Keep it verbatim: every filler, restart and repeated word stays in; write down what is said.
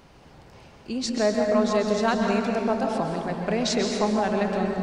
E inscreve o projeto já dentro da plataforma. Ele vai preencher o formulário eletrônico